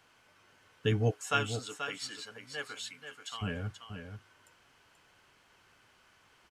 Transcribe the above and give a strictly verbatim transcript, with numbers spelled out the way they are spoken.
They walk thousands of paces and never seem to tire.